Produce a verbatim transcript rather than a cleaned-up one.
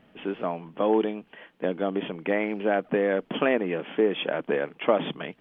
This is on voting. There are going to be some games out there, plenty of fish out there, trust me.